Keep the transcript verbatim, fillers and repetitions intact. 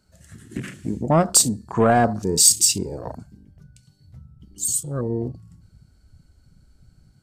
we want to grab this teal. So